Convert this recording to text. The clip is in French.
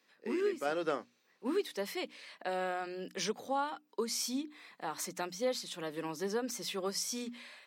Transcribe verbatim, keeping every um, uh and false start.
Et oui, il n'est oui, pas c'est... anodin. Oui, oui, tout à fait. Euh, je crois aussi, alors c'est un piège, c'est sur la violence des hommes, c'est sur aussi